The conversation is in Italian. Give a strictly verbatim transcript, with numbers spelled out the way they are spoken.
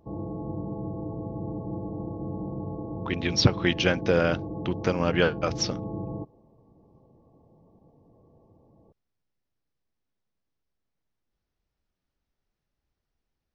Quindi un sacco di gente tutta in una piazza.